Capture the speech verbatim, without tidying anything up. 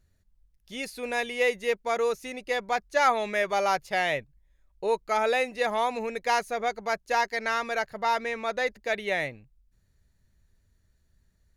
की सुनलियै जे पड़ोसिनकेँ बच्चा होमयवला छनि? ओ कहलनि जे हम हुनका सभक बच्चाक नाम रखबामे मदति करियनि।